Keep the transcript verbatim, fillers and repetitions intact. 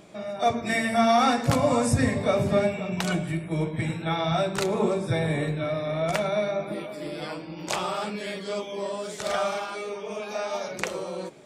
अपने हाथों से कफन मुझको पिना दो ज़ैनब।